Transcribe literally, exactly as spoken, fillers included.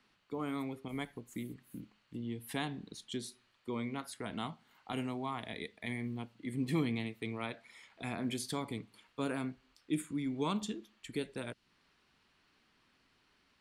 going on with my MacBook. The the fan is just going nuts right now. I don't know why. I, I am not even doing anything right. Uh, I'm just talking. But um, if we wanted to get that